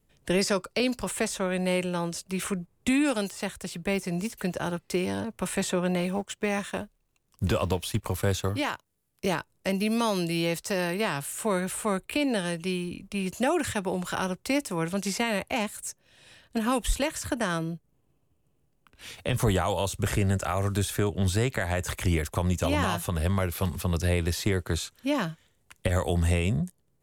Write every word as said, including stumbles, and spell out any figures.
Er is ook één professor in Nederland die voortdurend zegt dat je beter niet kunt adopteren. Professor René Hoksbergen. De adoptieprofessor. Ja, ja. En die man die heeft uh, ja, voor, voor kinderen die, die het nodig hebben om geadopteerd te worden, want die zijn er echt, een hoop slechts gedaan. En voor jou als beginnend ouder dus veel onzekerheid gecreëerd. Kwam niet allemaal ja. van hem, maar van, van het hele circus ja. eromheen.